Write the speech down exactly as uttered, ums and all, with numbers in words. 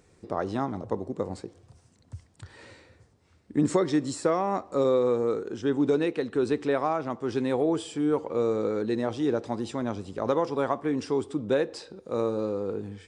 Parisien, mais on n'a pas beaucoup avancé. Une fois que j'ai dit ça, euh, je vais vous donner quelques éclairages un peu généraux sur euh, l'énergie et la transition énergétique. Alors d'abord, je voudrais rappeler une chose toute bête. Euh,